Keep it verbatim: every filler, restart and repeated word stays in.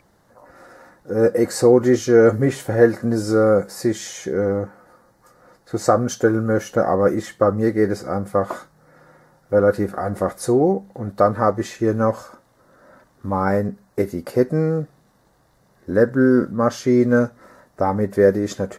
äh, exotische Mischverhältnisse sich äh, zusammenstellen möchte, aber ich bei mir geht es einfach relativ einfach zu. Und dann habe ich hier noch mein Etiketten Labelmaschine. Damit werde ich natürlich